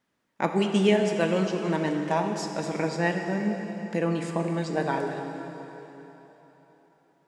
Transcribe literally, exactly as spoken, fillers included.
Avui dia els galons ornamentals es reserven per a uniformes de gala.